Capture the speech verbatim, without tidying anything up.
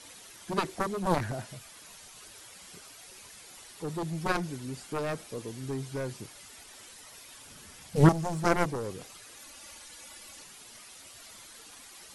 Direkt ya. O da güzeldir. Listeye at bak, onu da izlersin. Yıldızlara doğru.